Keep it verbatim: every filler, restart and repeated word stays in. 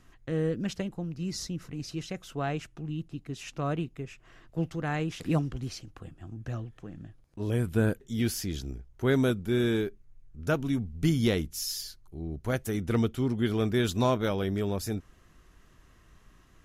Uh, mas tem, como disse, inferências sexuais, políticas, históricas, culturais, e é um belíssimo poema, é um belo poema. Leda e o Cisne, poema de W B Yeats, o poeta e dramaturgo irlandês Nobel em mil e novecentos